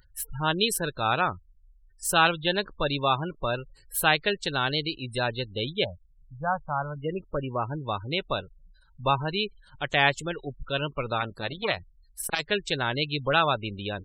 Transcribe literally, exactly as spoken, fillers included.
स्थानी सरकारां सार्वजनक परिवहन पर साइकल चलाने दी इजाज़त देइयै जां सार्वजनिक परिवहन वाहनें पर बाहरी अटैचमेंट उपकरण प्रदान करियै साइकल चलाने गी बढ़ावा दिंदियां न।